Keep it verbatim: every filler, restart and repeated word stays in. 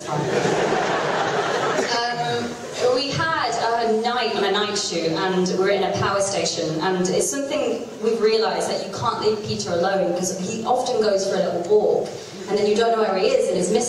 um, we had a night on a night shoot, and we were in a power station, and it's something we've realised that you can't leave Peter alone, because he often goes for a little walk, and then you don't know where he is, and he's missing.